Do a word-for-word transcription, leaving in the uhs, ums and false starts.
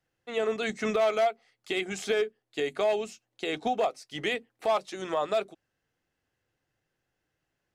yanında hükümdarlar Keyhüsrev, Keykavus, Keykubat gibi Farsça ünvanlar kullanılıyor.